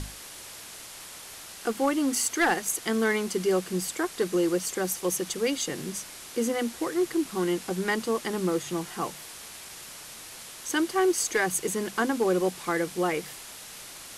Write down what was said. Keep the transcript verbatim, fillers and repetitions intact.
Avoiding stress and learning to deal constructively with stressful situations is an important component of mental and emotional health. Sometimes stress is an unavoidable part of life.